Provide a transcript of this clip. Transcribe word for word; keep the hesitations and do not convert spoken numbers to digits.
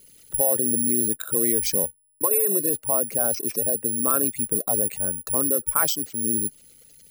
supporting the music career show. My aim with this podcast is to help as many people as I can turn their passion for music